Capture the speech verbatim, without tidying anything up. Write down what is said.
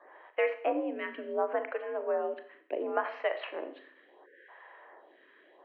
There's any amount of love and good in the world, but you must search for it.